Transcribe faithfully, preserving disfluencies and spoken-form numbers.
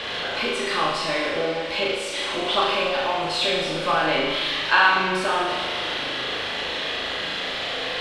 pizzicato or pizz or plucking on the strings of the violin. Um, so I'm